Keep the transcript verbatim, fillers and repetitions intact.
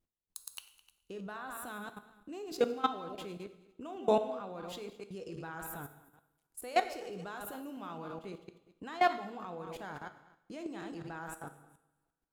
ebaasa ne nkyɛmu awɔtwe no mbɔ ho awɔtwe yɛ ebaasa sɛ yɛkyɛ ebaasa no mu awɔtwe na yɛbɔ ho awɔtwe a yɛnya ebaasa